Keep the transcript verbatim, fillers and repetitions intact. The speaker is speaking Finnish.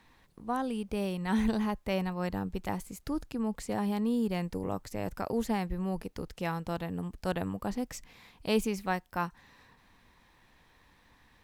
Valideina lähetteinä voidaan pitää siis tutkimuksia ja niiden tuloksia, jotka useampi muukin tutkija on todennut todenmukaiseksi. Ei siis vaikka